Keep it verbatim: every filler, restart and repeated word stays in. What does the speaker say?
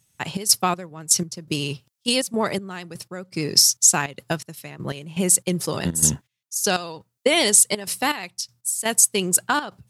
his father wants him to be. He is more in line with Roku's side of the family and his influence. Mm-hmm. So this, in effect, sets things up